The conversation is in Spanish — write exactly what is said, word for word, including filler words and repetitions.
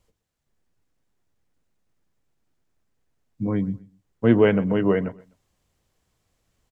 Muy, muy bueno, muy bueno.